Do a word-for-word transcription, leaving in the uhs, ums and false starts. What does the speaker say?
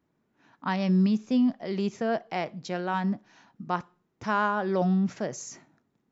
I am meeting Letha at Jalan Batalong first